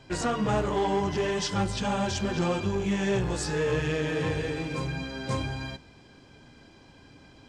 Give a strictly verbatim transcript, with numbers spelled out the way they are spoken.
رسان بر اوج عشق از چشم جادوی حسین